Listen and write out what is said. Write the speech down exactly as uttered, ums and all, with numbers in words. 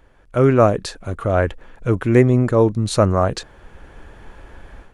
"O light," I cried, "O gleaming golden sunlight!"